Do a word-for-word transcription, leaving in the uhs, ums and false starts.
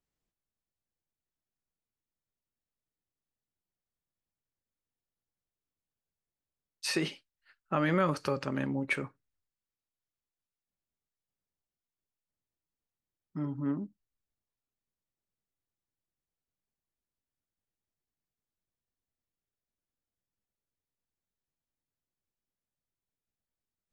Sí, a mí me gustó también mucho. Ujú.